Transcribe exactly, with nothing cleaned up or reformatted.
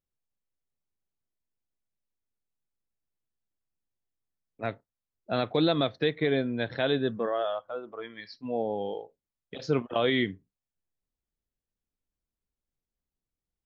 انا انا كل ما افتكر ان خالد إبرا... خالد ابراهيم اسمه ياسر ابراهيم.